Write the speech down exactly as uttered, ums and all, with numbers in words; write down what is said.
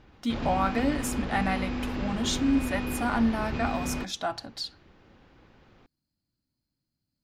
Die Orgel ist mit einer elektronischen Setzeranlage ausgestattet.